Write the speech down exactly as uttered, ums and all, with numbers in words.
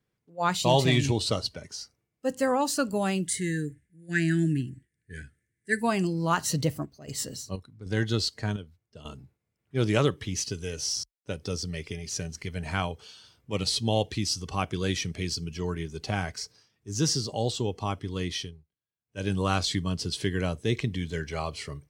Washington. All the usual suspects. But they're also going to Wyoming. Yeah. They're going lots of different places. Okay, but they're just kind of done. You know, the other piece to this that doesn't make any sense, given how what a small piece of the population pays the majority of the tax, is this is also a population that in the last few months has figured out they can do their jobs from